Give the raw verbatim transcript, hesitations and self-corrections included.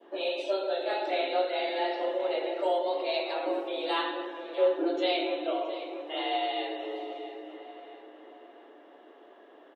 E sotto il cappello del comune di Como, che è capofila di un progetto eh,